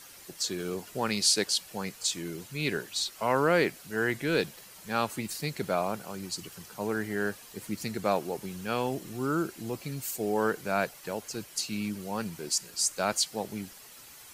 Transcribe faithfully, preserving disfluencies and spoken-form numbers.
to twenty-six point two meters. All right, very good. Now if we think about, I'll use a different color here, if we think about what we know, we're looking for that delta T one business. That's what we